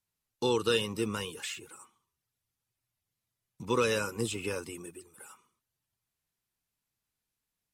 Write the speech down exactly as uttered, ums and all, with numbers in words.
Orada indi mən yaşayıram. Buraya necə gəldiyimi bilmirəm.